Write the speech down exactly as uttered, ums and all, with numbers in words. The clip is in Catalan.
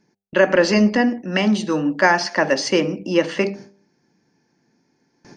Representen menys d'un cas cada cent i afecten